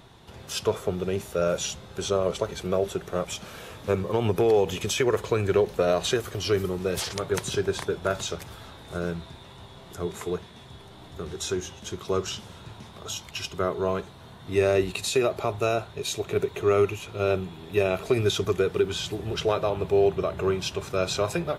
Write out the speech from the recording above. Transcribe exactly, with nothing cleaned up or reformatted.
stuff underneath there. It's bizarre, it's like it's melted perhaps. Um, and on the board you can see what I've cleaned it up there. I'll see if I can zoom in on this, I might be able to see this a bit better, um, hopefully. Don't get too, too close, that's just about right. Yeah, you can see that pad there, it's looking a bit corroded. Um, yeah, I cleaned this up a bit, but it was much like that on the board with that green stuff there, so I think that